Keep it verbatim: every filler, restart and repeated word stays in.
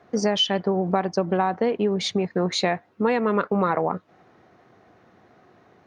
Zeszedł bardzo blady i uśmiechnął się. Moja mama umarła.